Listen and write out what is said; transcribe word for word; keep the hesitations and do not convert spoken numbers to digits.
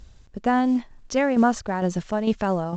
But then, Jerry Muskrat is a funny fellow.